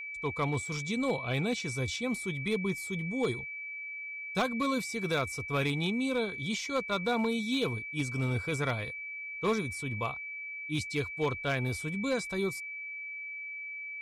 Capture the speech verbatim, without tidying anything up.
что кому суждено, а иначе зачем судьбе быть судьбою? Так было всегда от сотворения мира, еще от Адама и Евы, изгнанных из рая. Тоже ведь судьба. И с тех пор тайной судьбы остается